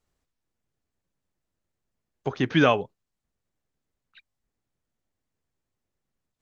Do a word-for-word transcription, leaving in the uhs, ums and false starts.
pour qu'il y ait plus d'arbres.